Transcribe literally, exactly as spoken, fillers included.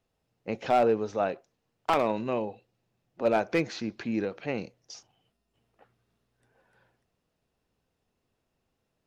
And Kylie was like, I don't know, but I think she peed her pants.